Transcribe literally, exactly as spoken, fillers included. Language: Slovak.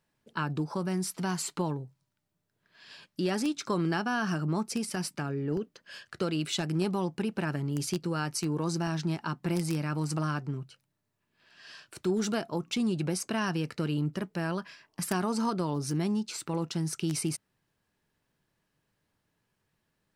a duchovenstva spolu. Jazyčkom na váhach moci sa stal ľud, ktorý však nebol pripravený situáciu rozvážne a prezieravo zvládnuť. V túžbe odčiniť bezprávie, ktorým trpel, sa rozhodol zmeniť spoločenský systém.